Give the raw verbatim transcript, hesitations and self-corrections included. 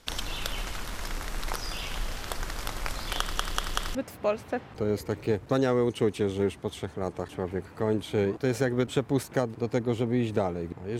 Byt w Polsce. To jest takie wspaniałe uczucie, że już po trzech latach człowiek kończy. To jest jakby przepustka do tego, żeby iść dalej.